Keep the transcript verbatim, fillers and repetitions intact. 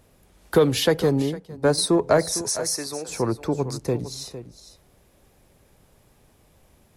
Comme chaque année, Basso axe sa saison sur le Tour d'Italie.